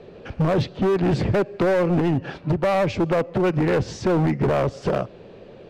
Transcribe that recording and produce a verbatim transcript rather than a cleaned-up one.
mas que eles retornem debaixo da tua direção e graça.